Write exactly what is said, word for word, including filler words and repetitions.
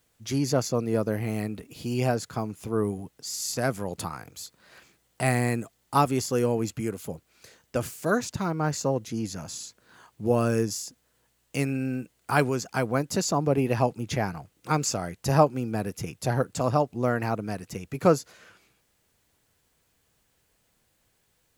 Jesus, on the other hand, he has come through several times, and obviously always beautiful. The first time I saw Jesus was in I was I went to somebody to help me channel. I'm sorry, to help me meditate, to her, to help learn how to meditate, because